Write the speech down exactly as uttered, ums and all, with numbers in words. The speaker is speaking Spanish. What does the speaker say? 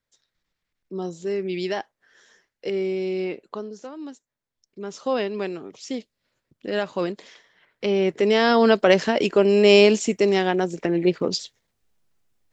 más de mi vida. Eh, cuando estaba más, más joven, bueno, sí, era joven, eh, tenía una pareja y con él sí tenía ganas de tener hijos.